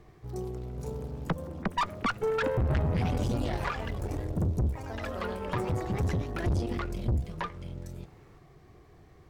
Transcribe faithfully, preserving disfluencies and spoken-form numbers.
間違ってるって思ってるのね。